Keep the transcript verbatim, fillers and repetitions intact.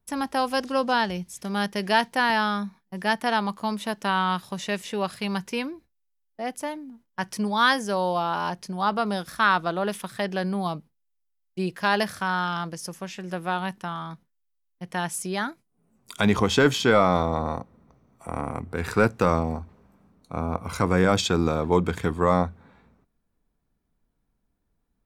בעצם אתה עובד גלובלית. זאת אומרת, הגעת, הגעת למקום שאתה חושב שהוא הכי מתאים, בעצם. התנועה הזו, התנועה במרחב, הלא לפחד לנוע, בעיקר לך בסופו של דבר את, ה, את העשייה? אני חושב שבהחלט החוויה של לעבוד בחברה,